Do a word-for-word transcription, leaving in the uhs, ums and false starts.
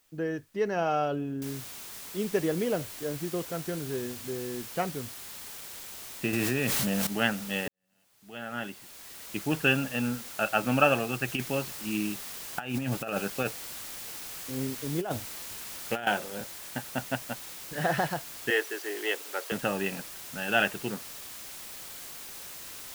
De, tiene al Inter y al Milan, que han sido dos campeones de, de Champions. Sí, sí, sí, eh, buen, eh, buen análisis. Y justo en, en, has nombrado a los dos equipos y ahí mismo está la respuesta. ¿En, en Milán? Claro, ¿eh? Sí, sí, sí, bien, lo has pensado bien. Dale, este turno.